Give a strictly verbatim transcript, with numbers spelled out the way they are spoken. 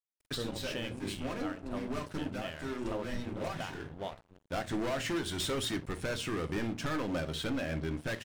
Colonel Sheng this morning, we welcome Doctor Lorraine Washer. Doctor Washer is Associate Professor of Internal Medicine and Infection